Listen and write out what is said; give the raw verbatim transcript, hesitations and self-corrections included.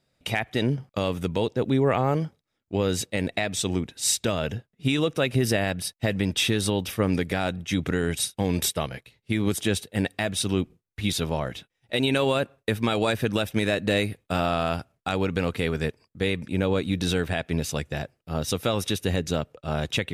captain of the boat that we were on was an absolute stud. He looked like his abs had been chiseled from the god Jupiter's own stomach. He was just an absolute piece of art. And you know what? If my wife had left me that day, uh, I would have been okay with it. Babe, you know what? You deserve happiness like that. Uh, so fellas, just a heads up. Uh, check